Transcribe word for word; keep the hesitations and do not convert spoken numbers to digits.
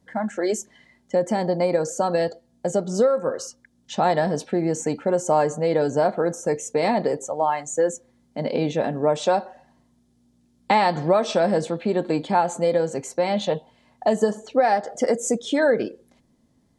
countries to attend a NATO summit as observers. China has previously criticized NATO's efforts to expand its alliances in Asia and Russia. And Russia has repeatedly cast NATO's expansion as a threat to its security.